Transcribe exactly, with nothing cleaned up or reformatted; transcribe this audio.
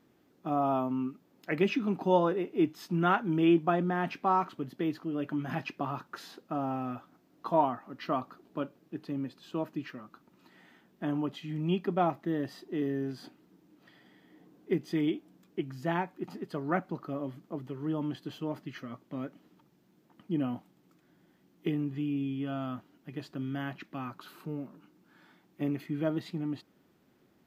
Um, I guess you can call it, it's not made by Matchbox, but it's basically like a Matchbox uh, car or truck, but it's a Mister Softee truck. And what's unique about this is it's a exact, it's it's a replica of, of the real Mister Softee truck, but, you know, in the, uh, I guess the Matchbox form. And if you've ever seen a Mister